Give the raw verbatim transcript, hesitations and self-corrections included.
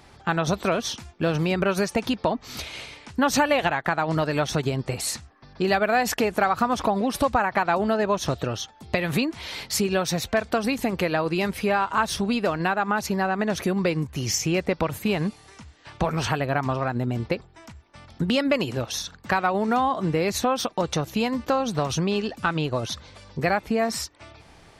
A nosotros, los miembros de este equipo, nos alegra cada uno de los oyentes. Y la verdad es que trabajamos con gusto para cada uno de vosotros. Pero, en fin, si los expertos dicen que la audiencia ha subido nada más y nada menos que un veintisiete por ciento, pues nos alegramos grandemente. Bienvenidos, cada uno de esos ochocientos dos mil amigos. Gracias